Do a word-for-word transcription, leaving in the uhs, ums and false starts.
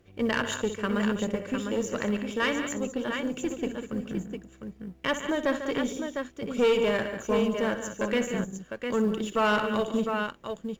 in der Abstellkammer hinter der Küche so eine kleine, zurückgelassene Kiste gefunden. Erstmal dachte ich, okay, der Vormieter hat es vergessen. Und ich war auch nicht